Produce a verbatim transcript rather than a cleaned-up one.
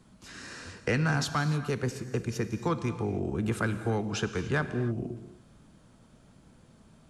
Ένα σπάνιο και επιθετικό τύπου εγκεφαλικό όγκου σε παιδιά που